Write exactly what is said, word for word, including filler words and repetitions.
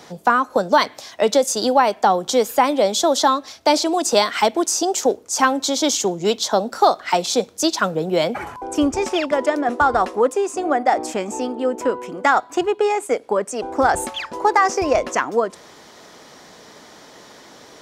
引发混乱，而这起意外导致三人受伤，但是目前还不清楚枪支是属于乘客还是机场人员。请支持一个专门报道国际新闻的全新 YouTube 频道 T V B S 国际 Plus， 扩大视野，掌握。